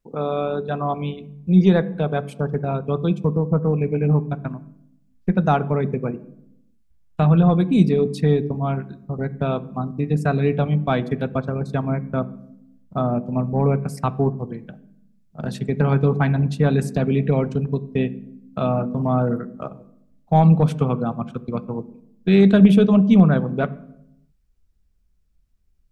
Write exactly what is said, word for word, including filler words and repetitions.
আহ, যেন আমি নিজের একটা ব্যবসা, সেটা যতই ছোটখাটো লেভেলের হোক না কেন, সেটা দাঁড় করাইতে পারি। তাহলে হবে কি যে হচ্ছে তোমার ধরো একটা মান্থলি যে স্যালারিটা আমি পাই সেটার পাশাপাশি আমার একটা আহ, তোমার বড় একটা সাপোর্ট হবে এটা। আহ, সেক্ষেত্রে হয়তো ফাইন্যান্সিয়াল স্ট্যাবিলিটি অর্জন করতে আহ, তোমার আহ, কম কষ্ট হবে আমার, সত্যি কথা বলতে। তো এটার বিষয়ে তোমার কি মনে হয় বন্ধু?